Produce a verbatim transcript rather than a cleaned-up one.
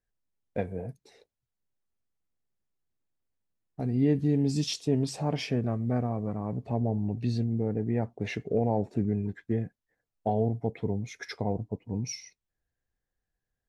Evet. Hani yediğimiz içtiğimiz her şeyle beraber abi, tamam mı? Bizim böyle bir yaklaşık on altı günlük bir Avrupa turumuz, küçük Avrupa turumuz.